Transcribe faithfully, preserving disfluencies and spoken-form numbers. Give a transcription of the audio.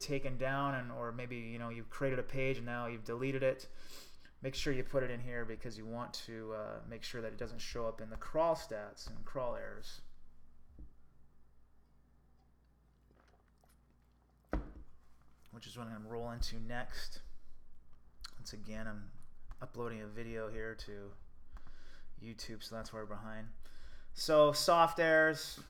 taken down, and or maybe you know you've created a page and now you've deleted it, make sure you put it in here because you want to uh, make sure that it doesn't show up in the crawl stats and crawl errors. Which is what I'm going to roll into next. Once again, I'm uploading a video here to YouTube, so that's where we're behind. So soft errors,